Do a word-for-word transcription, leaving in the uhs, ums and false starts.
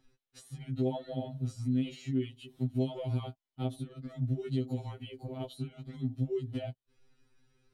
свідомо знищують ворога абсолютно будь-якого віку, абсолютно будь-де.